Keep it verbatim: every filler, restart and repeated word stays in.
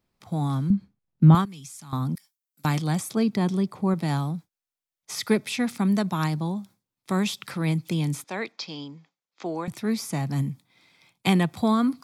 Poem, Mommy Song by Leslie Dudley Corbell. Scripture from the Bible, First Corinthians thirteen, four through seven, and a poem